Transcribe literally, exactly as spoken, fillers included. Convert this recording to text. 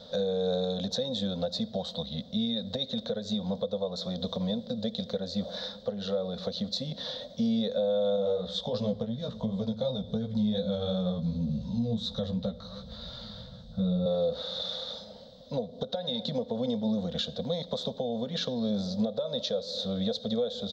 ліцензію на ці послуги. І декілька разів ми подавали свої документи, декілька разів приїжджали фахівці, і е, з кожною перевіркою виникали певні, е, ну, скажімо так, е, ну, питання, які ми повинні були вирішити. Ми їх поступово вирішували. На даний час, я сподіваюся,